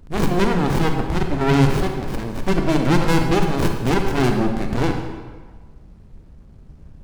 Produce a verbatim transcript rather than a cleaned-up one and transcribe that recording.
This level said the people were in seconds, instead of being good, good, good, good, good, good, good.